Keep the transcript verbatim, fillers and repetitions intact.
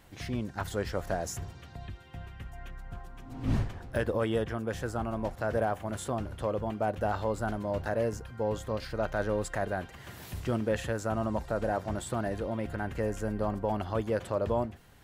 چین افزایش یافته است. ادعای جنبش زنان مقتدر افغانستان: طالبان بر ده ها زن معترض بازداشت شده تجاوز کردند. جنبش زنان مقتدر افغانستان ادعا می کنند که زندانبان‌های طالبان